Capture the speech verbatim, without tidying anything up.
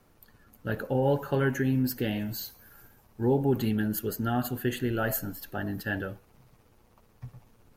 Like all Color Dreams games, Robo Demons was not officially licensed by Nintendo.